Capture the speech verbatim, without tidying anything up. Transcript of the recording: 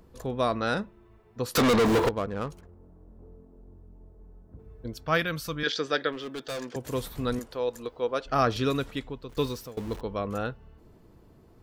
chowane. Dostępne do blokowania. Więc Pyrem sobie jeszcze zagram, żeby tam po prostu na nim to odblokować. A, zielone piekło to to zostało odblokowane.